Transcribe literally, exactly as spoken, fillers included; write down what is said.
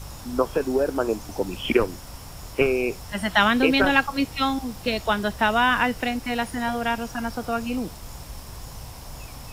no se duerman en tu comisión. Eh, ¿Se estaban durmiendo esa, en la comisión que cuando estaba al frente de la senadora Rosana Soto Aguilú?